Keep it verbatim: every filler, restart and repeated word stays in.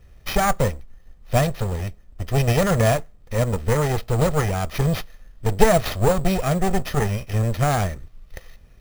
Shopping. Thankfully, between the internet and the various delivery options, the gifts will be under the tree in time.